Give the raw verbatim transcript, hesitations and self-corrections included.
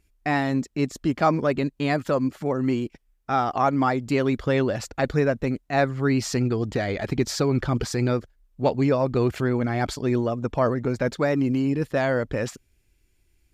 and it's become like an anthem for me uh, on my daily playlist. I play that thing every single day. I think it's so encompassing of what we all go through, and I absolutely love the part where it goes, that's when you need a therapist.